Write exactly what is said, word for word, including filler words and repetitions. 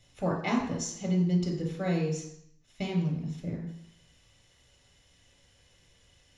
for Athos had invented the phrase family affair.